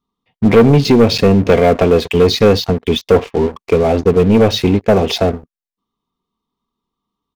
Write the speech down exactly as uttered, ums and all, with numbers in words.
Remigi va ser enterrat a l'església de Sant Cristòfol, que va esdevenir basílica del sant.